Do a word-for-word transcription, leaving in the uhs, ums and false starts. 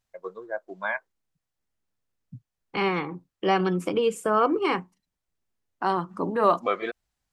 tại vườn quốc gia Pumat. À, là mình sẽ đi sớm ha. Ờ, cũng được. Bởi vì